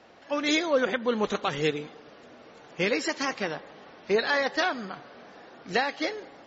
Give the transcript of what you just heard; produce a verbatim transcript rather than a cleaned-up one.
قوله ويحب المتطهرين. هي ليست هكذا، هي الآية تامة، لكن